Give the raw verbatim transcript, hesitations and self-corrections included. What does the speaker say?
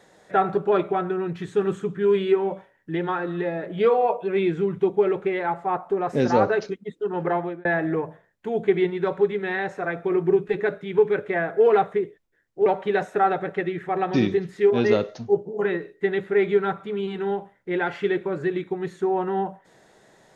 tanto poi quando non ci sono su più io, le, le, io risulto quello che ha fatto la strada, esatto. E quindi sono bravo e bello. Tu che vieni dopo di me sarai quello brutto e cattivo perché o la fe- o blocchi la strada perché devi fare la manutenzione, sì, esatto. Oppure te ne freghi un attimino e lasci le cose lì come sono.